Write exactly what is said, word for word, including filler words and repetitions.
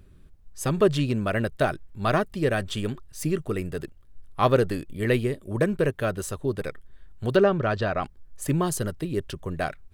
சம்பஜியின் மரணத்தால் மராத்திய இராஜ்ஜியம் சீர்குலைந்தது, அவரது இளைய உடன்பிறக்காத சகோதரர் முதலாம் ராஜாராம் சிம்மாசனத்தை ஏற்றுக்கொண்டார்.